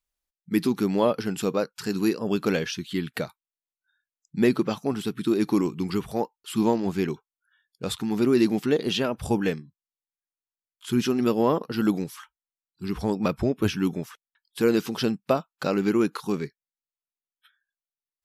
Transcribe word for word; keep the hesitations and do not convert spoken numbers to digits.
Mettons que moi, je ne sois pas très doué en bricolage, ce qui est le cas. Mais que par contre, je sois plutôt écolo, donc je prends souvent mon vélo. Lorsque mon vélo est dégonflé, j'ai un problème. Solution numéro un, je le gonfle. Je prends donc ma pompe et je le gonfle. Cela ne fonctionne pas car le vélo est crevé.